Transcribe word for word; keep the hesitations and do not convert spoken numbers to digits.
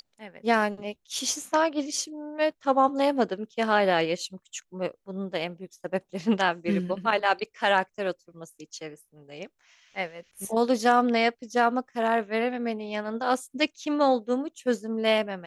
Evet. Yani kişisel gelişimimi tamamlayamadım ki hala yaşım küçük. mü- Bunun da en büyük sebeplerinden biri bu. Hala bir karakter oturması içerisindeyim. Ne Evet. olacağım, ne yapacağıma karar verememenin yanında aslında kim olduğumu çözümleyememe.